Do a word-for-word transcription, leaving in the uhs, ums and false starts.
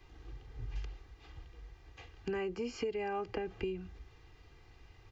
найди сериал топи